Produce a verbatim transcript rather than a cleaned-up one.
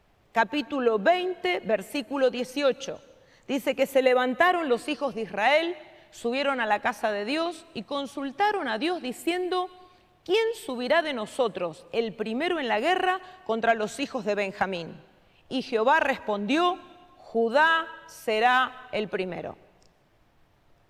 capítulo veinte, versículo dieciocho. Dice que se levantaron los hijos de Israel, subieron a la casa de Dios y consultaron a Dios diciendo: ¿quién subirá de nosotros el primero en la guerra contra los hijos de Benjamín? Y Jehová respondió: Judá será el primero.